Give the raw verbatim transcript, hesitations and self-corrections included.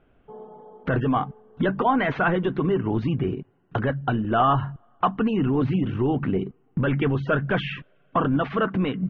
तर्जमा, या कौन ऐसा है जो तुम्हें रोजी दे अगर अल्लाह अपनी रोजी रोक ले, बल्कि वो सरकश और नफरत में